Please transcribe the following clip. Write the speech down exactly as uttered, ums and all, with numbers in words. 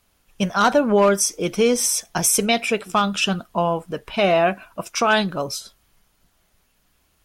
In other words, it is a symmetric function of the pair of triangles.